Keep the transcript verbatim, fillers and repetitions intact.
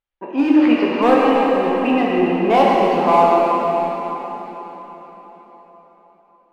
Ivich te duorjen en de pine wie net út te hâlden.